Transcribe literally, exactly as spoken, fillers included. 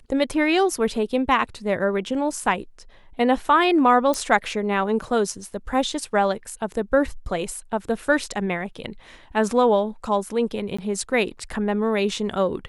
The materials were taken back to their original site, and a fine marble structure now encloses the precious relics of the birthplace of the first American, as Lowell calls Lincoln in his great commemoration ode.